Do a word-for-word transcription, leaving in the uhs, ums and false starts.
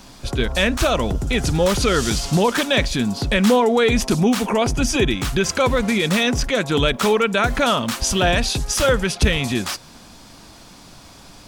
and Tuttle. It's more service, more connections, and more ways to move across the city. Discover the enhanced schedule at coda dot com slash service changes.